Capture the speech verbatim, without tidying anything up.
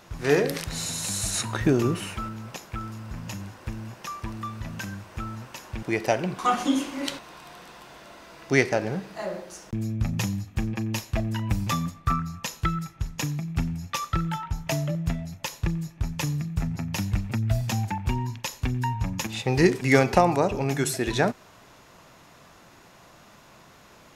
Ve sıkıyoruz. Bu yeterli mi? Hayır. Bu yeterli mi? Evet. Şimdi bir yöntem var, onu göstereceğim.